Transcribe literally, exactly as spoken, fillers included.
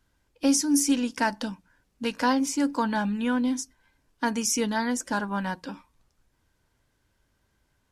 Es un silicato de calcio con aniones adicionales carbonato.